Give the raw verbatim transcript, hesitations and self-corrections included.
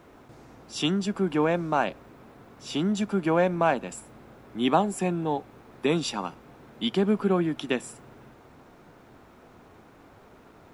新宿御苑前、新宿御苑前です。にばん線の電車は池袋行きです。